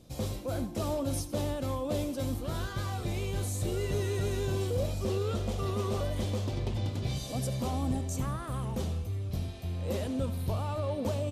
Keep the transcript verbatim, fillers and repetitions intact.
We're gonna spread our wings and fly real soon. Once upon a time, in the faraway